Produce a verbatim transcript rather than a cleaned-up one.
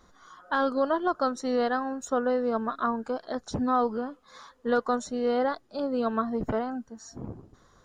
Algunos lo consideran un solo idioma, aunque Ethnologue lo considera idiomas diferentes.